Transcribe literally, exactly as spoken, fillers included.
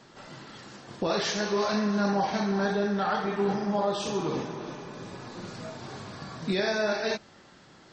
وأشهد أن محمدًا عبده ورسوله يا